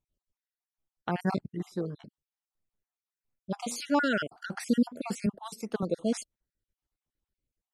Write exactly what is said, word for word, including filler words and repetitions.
あれなんですよね。私が学生の頃専攻してたので、本